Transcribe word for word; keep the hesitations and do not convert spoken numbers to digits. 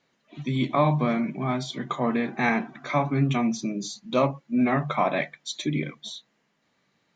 The album was recorded at Calvin Johnson's Dub Narcotic Studios.